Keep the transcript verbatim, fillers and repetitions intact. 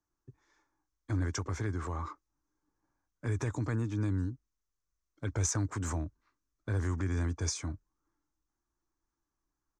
Et on n'avait toujours pas fait les devoirs. Elle était accompagnée d'une amie. Elle passait en coup de vent. Elle avait oublié des invitations.